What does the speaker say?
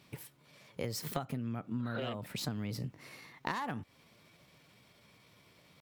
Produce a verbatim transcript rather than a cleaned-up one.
is fucking Mur- Murdo for some reason. Adam.